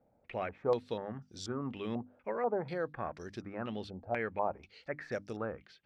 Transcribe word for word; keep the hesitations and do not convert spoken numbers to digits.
Apply show foam, Zoom Bloom, or other hair popper to the animal's entire body, except the legs.